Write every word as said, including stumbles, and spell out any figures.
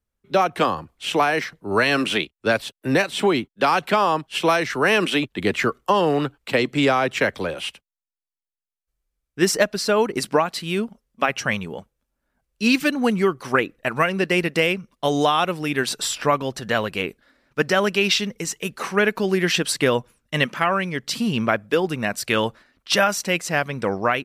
dot com slash Ramsey. That's netsuite.com slash Ramsey to get your own K P I checklist. This episode is brought to you by Trainual. Even when you're great at running the day-to-day, a lot of leaders struggle to delegate. But delegation is a critical leadership skill, and empowering your team by building that skill just takes having the right